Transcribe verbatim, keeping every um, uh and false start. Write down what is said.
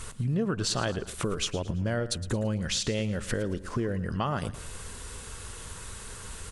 You never decide at first while the merits of going or staying are fairly clear in your mind.